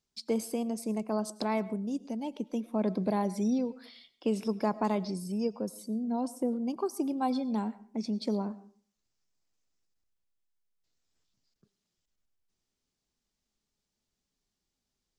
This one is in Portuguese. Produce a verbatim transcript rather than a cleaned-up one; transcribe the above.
Descendo assim naquelas praias bonitas, né, que tem fora do Brasil, aqueles lugar paradisíaco assim. Nossa, eu nem consigo imaginar a gente lá.